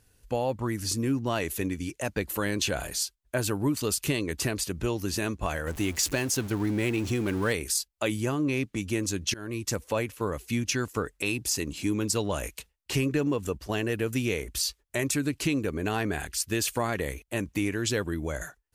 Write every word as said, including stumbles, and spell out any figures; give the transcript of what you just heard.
Ball breathes new life into the epic franchise. As a ruthless king attempts to build his empire at the expense of the remaining human race, a young ape begins a journey to fight for a future for apes and humans alike. Kingdom of the Planet of the Apes. Enter the kingdom in IMAX this Friday and theaters everywhere.